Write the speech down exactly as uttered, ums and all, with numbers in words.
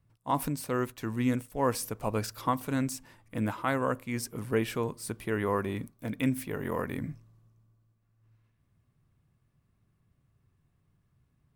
often serve to reinforce the public's confidence in the hierarchies of racial superiority and inferiority.